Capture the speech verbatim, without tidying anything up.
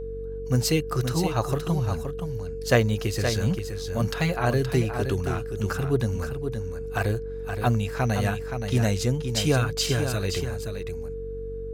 मोनसे गोथौ हाखर दंमोन जायनि गेजेरजों अन्थाइ आरो दै गोदौना ओंखारबोदोंमोन आरो आंनि खानाया गिनायजों थिया थिया जालायदोंमोन।